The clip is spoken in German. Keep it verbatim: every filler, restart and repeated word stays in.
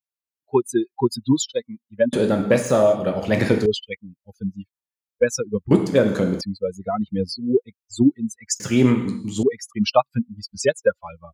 kurze, kurze Durststrecken eventuell dann besser oder auch längere Durststrecken offensiv besser überbrückt werden können, beziehungsweise gar nicht mehr so, so ins Extrem, so extrem stattfinden, wie es bis jetzt der Fall war.